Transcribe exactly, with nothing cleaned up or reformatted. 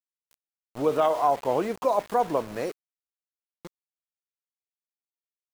without alcohol, you've got a problem, mate.